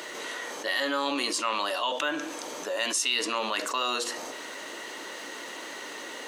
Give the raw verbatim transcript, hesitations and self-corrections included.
The N O means normally open. The N C is normally closed.